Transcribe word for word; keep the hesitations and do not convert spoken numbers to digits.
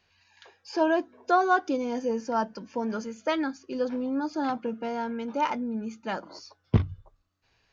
Sobre todo tienen acceso a fondos externos y los mismos son apropiadamente administrados.